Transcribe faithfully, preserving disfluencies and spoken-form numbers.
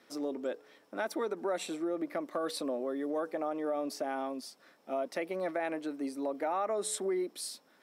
a little bit. And that's where the brushes really become personal, where you're working on your own sounds, uh, taking advantage of these legato sweeps,